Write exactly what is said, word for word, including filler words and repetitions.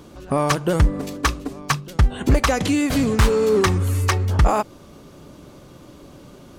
Harder. Make I give you love.